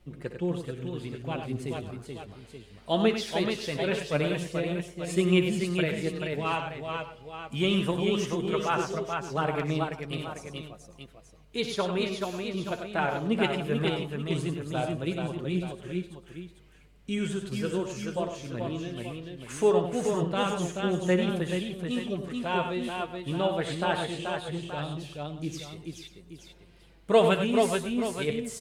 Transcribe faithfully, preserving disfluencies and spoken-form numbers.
catorze, catorze, vinte e quatro, vinte e seis marços. Aumentos feitos sem transparência, sem aviso prévio adequado e em valores que ultrapassam largamente a inflação. Estes aumentos impactaram negativamente os empresários marítimos e os utilizadores dos portos e marinas, que foram confrontados com tarifas incomportáveis e novas taxas de câmbio existentes. Prova disso é